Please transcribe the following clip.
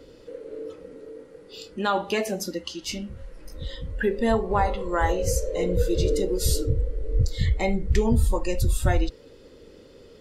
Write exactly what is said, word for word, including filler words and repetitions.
Now get into the kitchen, prepare white rice and vegetable soup, and don't forget to fry the